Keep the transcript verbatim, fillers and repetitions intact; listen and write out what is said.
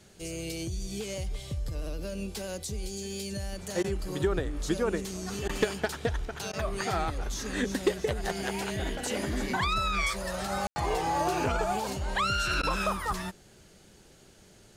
Ay, video nih, video nih.